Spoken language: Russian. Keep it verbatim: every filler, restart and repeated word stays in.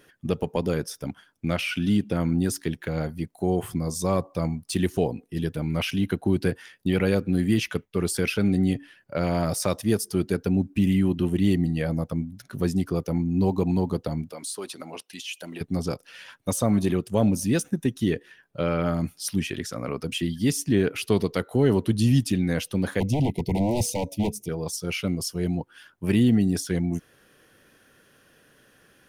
да, попадается там, нашли там несколько веков назад там телефон, или там нашли какую-то невероятную вещь, которая совершенно не а, соответствует этому периоду времени, она там возникла там много-много там, там сотен, а может тысяч там лет назад. На самом деле, вот вам известны такие а, случаи, Александр? Вот вообще есть ли что-то такое вот удивительное, что находили, которое не соответствовало совершенно своему времени, своему